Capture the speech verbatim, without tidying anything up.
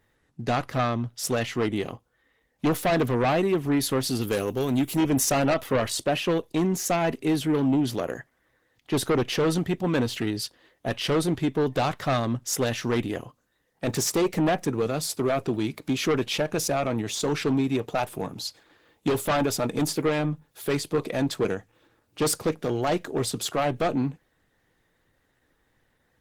dot com slash radio. You'll find a variety of resources available, and you can even sign up for our special Inside Israel newsletter. Just go to Chosen People Ministries at chosen people dot com slash radio. And to stay connected with us throughout the week, be sure to check us out on your social media platforms. You'll find us on Instagram, Facebook, and Twitter. Just click the like or subscribe button